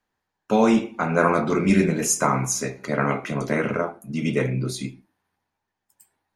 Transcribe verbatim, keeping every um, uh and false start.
Poi andarono a dormire nelle stanze, che erano al piano terra, dividendosi.